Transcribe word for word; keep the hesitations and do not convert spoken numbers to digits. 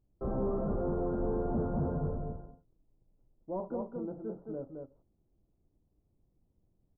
Welcome, Welcome to Mister Smith. Smith.